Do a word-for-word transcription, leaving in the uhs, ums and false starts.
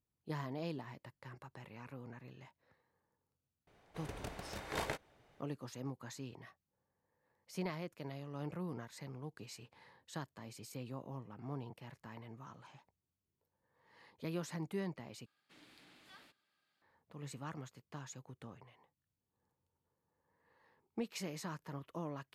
Ja hän ei lähetäkään paperia Runarille. Totuus. Oliko se muka siinä? Sinä hetkenä, jolloin Runar sen lukisi, saattaisi se jo olla moninkertainen valhe. Ja jos hän työntäisi, tulisi varmasti taas joku toinen. Miksei saattanut olla